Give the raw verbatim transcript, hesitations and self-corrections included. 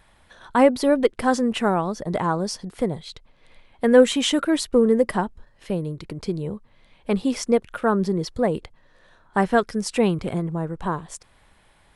I observed that Cousin Charles and Alice had finished, and though she shook her spoon in the cup, feigning to continue, and he snipped crumbs in his plate, I felt constrained to end my repast.